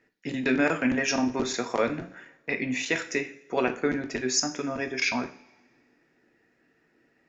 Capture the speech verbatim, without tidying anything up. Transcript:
Il demeure une légende beauceronne et une fierté pour la communauté de Saint-Honoré de Chanleu.